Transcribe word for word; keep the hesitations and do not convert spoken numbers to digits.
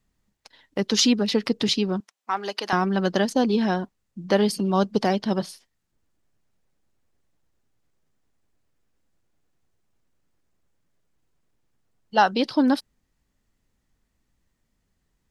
توشيبا، شركة توشيبا عاملة كده، عاملة مدرسة ليها تدرس المواد بتاعتها بس. لا، بيدخل نفس.